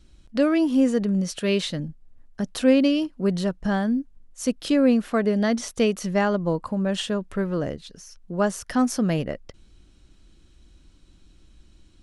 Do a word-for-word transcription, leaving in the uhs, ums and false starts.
During his administration, a treaty with Japan, securing for the United States valuable commercial privileges, was consummated.